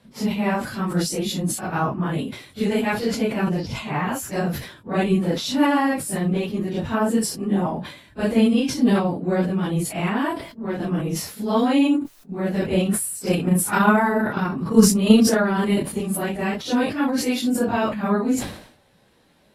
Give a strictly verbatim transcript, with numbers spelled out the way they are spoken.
to have conversations about money? Do they have to take on the task of writing the checks and making the deposits? No. But they need to know where the money's at, where the money's flowing, where the bank statements are, um, whose names are on it, things like that. Joint conversations about how are we